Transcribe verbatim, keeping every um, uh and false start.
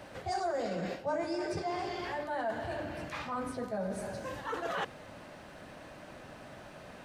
Hillary, what are you today? I'm a pink monster ghost.